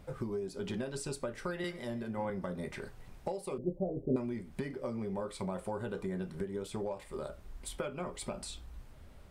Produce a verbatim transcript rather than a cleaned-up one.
who is a geneticist by training and annoying by nature. Also, this hat is going to leave big ugly marks on my forehead at the end of the video, so watch for that. Spared no expense.